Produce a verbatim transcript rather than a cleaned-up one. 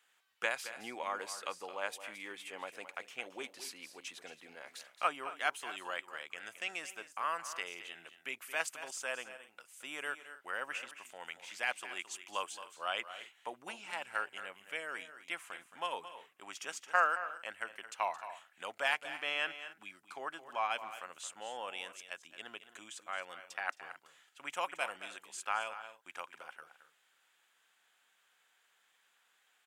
best new artists of the last few years, Jim. I think I can't wait to see what she's going to do next. Oh, you're absolutely right, Greg. And the thing is that on stage, in a big festival setting, a theater, wherever she's performing, she's absolutely explosive, right? But we had her in a very different mode. It was just her and her guitar. No backing band. We recorded live in front of a small audience at the intimate Goose Island Tap Room. So we talked about her musical style. We talked about her